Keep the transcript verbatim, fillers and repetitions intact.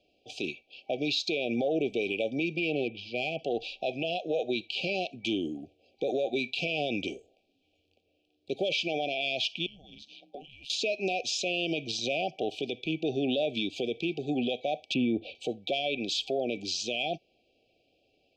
of me staying motivated, of me being an example of not what we can't do, but what we can do. The question I want to ask you is, are you setting that same example for the people who love you, for the people who look up to you for guidance, for an example?